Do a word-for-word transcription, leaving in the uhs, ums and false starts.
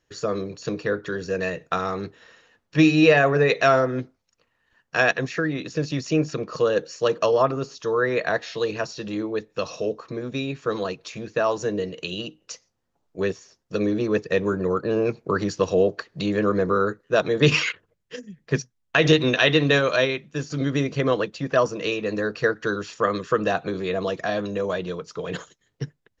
some some characters in it. Um, but yeah, were they? Um, I- I'm sure you, since you've seen some clips, like a lot of the story actually has to do with the Hulk movie from like two thousand eight, with the movie with Edward Norton where he's the Hulk. Do you even remember that movie? Because I didn't, I didn't know. I This is a movie that came out like two thousand eight, and there are characters from from that movie, and I'm like, I have no idea what's going on.